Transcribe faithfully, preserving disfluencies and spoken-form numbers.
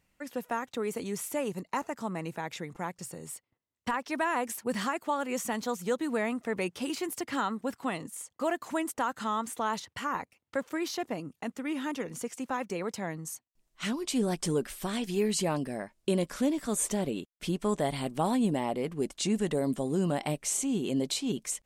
works with factories that use safe and ethical manufacturing practices. Pack your bags with high-quality essentials you'll be wearing for vacations to come with Quince. Go to quince.com slash pack for free shipping and three sixty-five day returns. How would you like to look five years younger? In a clinical study, people that had volume added with Juvederm Voluma X C in the cheeks